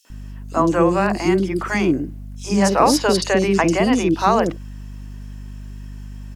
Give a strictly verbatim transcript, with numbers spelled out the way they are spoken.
Moldova, and Ukraine. He has also studied identity politics